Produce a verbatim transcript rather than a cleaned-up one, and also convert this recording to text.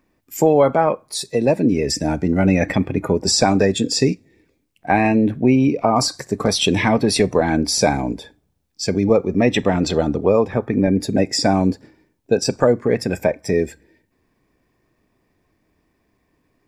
For about eleven years now, I've been running a company called The Sound Agency, and we ask the question, how does your brand sound? So we work with major brands around the world, helping them to make sound that's appropriate and effective.